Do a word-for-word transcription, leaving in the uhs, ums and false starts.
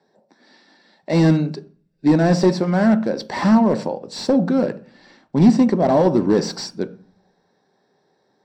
And the United States of America is powerful. It's so good. When you think about all of the risks that